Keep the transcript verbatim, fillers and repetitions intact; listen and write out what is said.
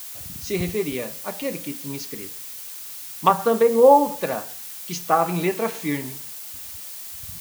se referia àquele que tinha escrito. Mas também outra que estava em letra firme.